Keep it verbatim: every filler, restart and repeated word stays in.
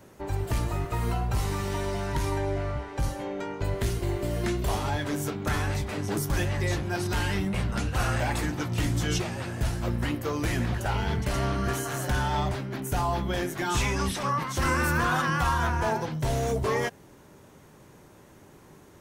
Five is a branch, we're split in the line. Back to the future, a wrinkle in time. This is how it's always gone. Choose from five for the four-wheel.